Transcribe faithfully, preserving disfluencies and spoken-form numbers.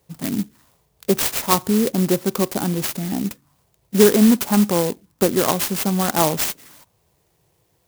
It's choppy and difficult to understand. You're in the temple, but you're also somewhere else.